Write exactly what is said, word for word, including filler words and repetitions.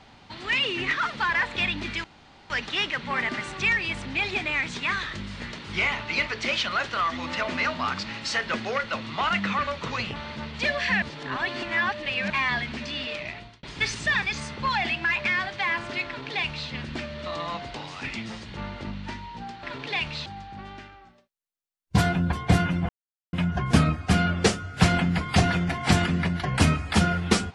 Wait, how about us getting to do a gig aboard a mysterious millionaire's yacht? Yeah, the invitation left in our hotel mailbox said to board the Monte Carlo Queen. Do her. Oh, you know, Mayor Alan, dear. The sun is spoiling my alabaster complexion. Oh, boy. Complexion.